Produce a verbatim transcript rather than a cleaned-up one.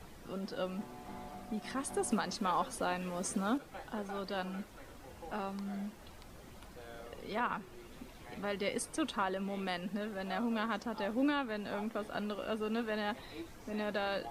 Und ähm, wie krass das manchmal auch sein muss, ne? Also dann, ähm, ja, weil der ist total im Moment, ne? Wenn er Hunger hat, hat er Hunger, wenn irgendwas anderes, also ne, wenn er, wenn er da